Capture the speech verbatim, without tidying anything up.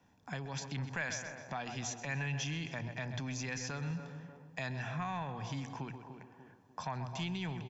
I was impressed by his energy and enthusiasm and how he could continue